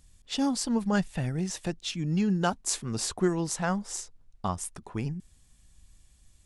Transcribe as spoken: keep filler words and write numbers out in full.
"Shall some of my fairies fetch you new nuts from the squirrel's house?" asked the Queen.